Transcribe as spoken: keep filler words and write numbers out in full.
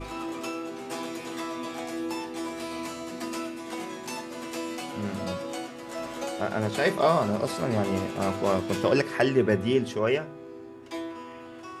إمم. أ أنا شايف آه، أنا أصلًا يعني أنا ك كنت هاقول لك حل بديل شوية.